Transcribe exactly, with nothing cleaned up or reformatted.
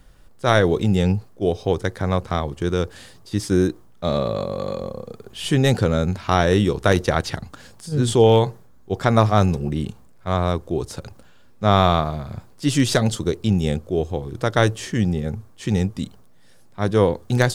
在我一年过后再看到他，我觉得其实呃训练可能还有待加强，只是说我看到他的努力，看到他的过程。那继续相处个一年过后，大概去年去年底，他就应该